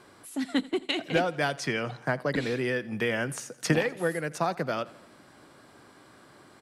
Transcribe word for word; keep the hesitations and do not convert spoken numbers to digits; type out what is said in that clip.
no, that too. Act like an idiot and dance. Today, yes. we're going to talk about